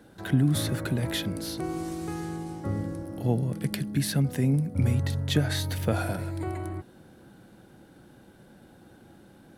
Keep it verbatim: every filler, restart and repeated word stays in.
exclusive collections. Or it could be something made just for her.